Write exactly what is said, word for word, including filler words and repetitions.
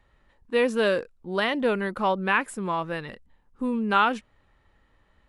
There's a landowner called Maximov in it, whom Naj